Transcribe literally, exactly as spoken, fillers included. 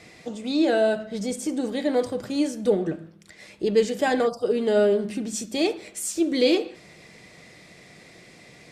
Aujourd'hui, euh, je décide d'ouvrir une entreprise d'ongles. Et ben, je vais faire une, entre- une, une publicité ciblée